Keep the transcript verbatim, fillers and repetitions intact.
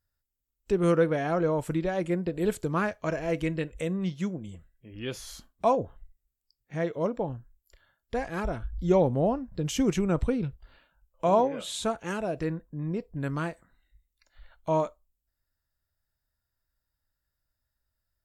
Det behøver du ikke være ærgerlig over, fordi der er igen den ellevte maj, og der er igen den anden juni. Yes. Og her i Aalborg, der er der i år morgen, den syvogtyvende april, og oh, yeah. så er der den nittende maj. Og